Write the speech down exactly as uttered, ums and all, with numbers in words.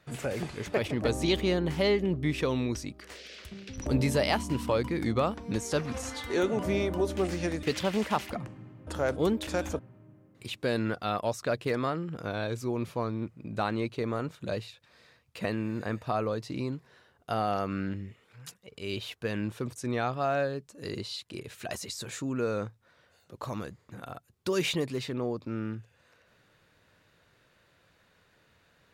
Wir sprechen über Serien, Helden, Bücher und Musik. Und in dieser ersten Folge über Mister Beast. Irgendwie muss man sich ja die... Wir treffen Kafka. Treib und Zeit ver- ich bin äh, Oskar Kehlmann, äh, Sohn von Daniel Kehlmann. Vielleicht kennen ein paar Leute ihn. Ähm, ich bin fünfzehn Jahre alt. Ich gehe fleißig zur Schule, bekomme äh, durchschnittliche Noten.